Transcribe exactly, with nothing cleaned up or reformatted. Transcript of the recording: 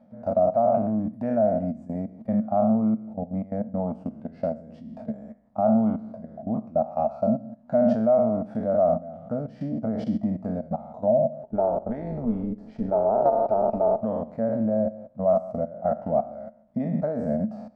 Data lui de la Elizei în anul o mie nouă sute șaizeci și trei. Anul trecut, la Aachen, cancelarul federal Merkel și președintele Macron l-au reînnoit și l-au adaptat la provocările noastre actuale. În prezent,